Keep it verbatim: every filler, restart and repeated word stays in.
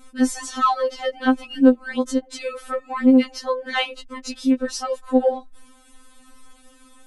Missus Holland had nothing in the world to do from morning until night but to keep herself cool.